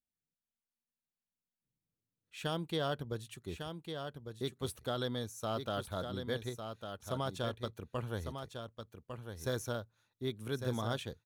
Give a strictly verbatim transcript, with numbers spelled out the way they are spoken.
شام کے آٹھ بج چکے شام کے آٹھ بج ایک پستکالے میں سات آٹھ آدمی بیٹھے سات آٹھ سماچار پتر پڑھ رہے سماچار پتر پڑھ رہے سہسا ایک وردھ مہاشے